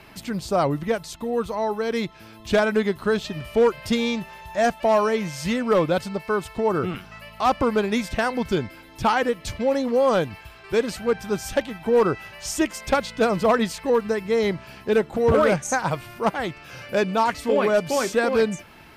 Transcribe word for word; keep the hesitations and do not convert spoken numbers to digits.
Eastern side, we've got scores already. Chattanooga Christian fourteen, F R A zero. That's in the first quarter. Mm. Upperman and East Hamilton tied at twenty-one. They just went to the second quarter. Six touchdowns already scored in that game in a quarter points. and a half. Right. And Knoxville points, Webb, points, seven. Points.